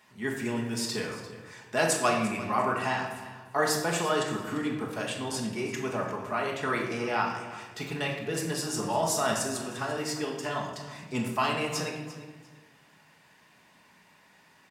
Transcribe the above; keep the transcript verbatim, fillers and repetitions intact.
You're feeling this too. That's why you need Robert Half. Our specialized recruiting professionals engage with our proprietary A I to connect businesses of all sizes with highly skilled talent in finance and